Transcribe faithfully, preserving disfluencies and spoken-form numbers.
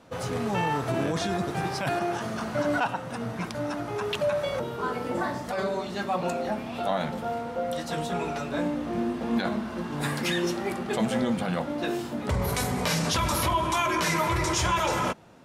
친구 오시는 거 드시죠. 아이고 이제 밥 먹냐? 아니. 이제 점심 먹는데? 야. 점심 좀 저녁.